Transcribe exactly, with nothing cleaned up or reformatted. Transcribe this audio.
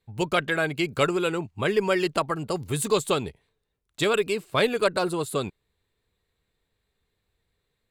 డబ్బు కట్టడానికి గడువులను మళ్లీ మళ్లీ తప్పడంతో విసుగొస్తోంది. చివరికి ఫైన్లు కట్టాల్సి వస్తోంది.